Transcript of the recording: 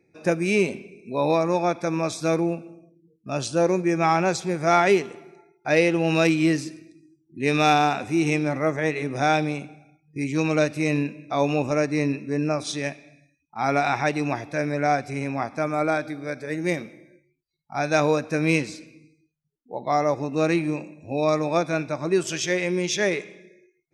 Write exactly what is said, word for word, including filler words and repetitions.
التبيين، وهو لغة مصدر مصدر بمعنى اسم فاعل، أي المميز لما فيه من رفع الإبهام في جملة أو مفرد بالنص على أحد محتملاته محتملات بفتح الميم، هذا هو التمييز. وقال الخضري: هو لغة تخليص شيء من شيء،